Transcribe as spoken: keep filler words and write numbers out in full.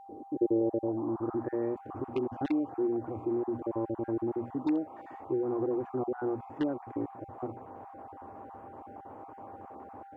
durante los últimos años, hay un crecimiento en el municipio y bueno, creo que es una buena noticia que por parte